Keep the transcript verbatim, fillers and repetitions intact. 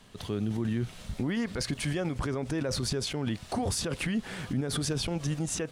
Notre nouveau lieu. Oui, parce que tu viens nous présenter l'association Les Courts Circuits, une association d'initiative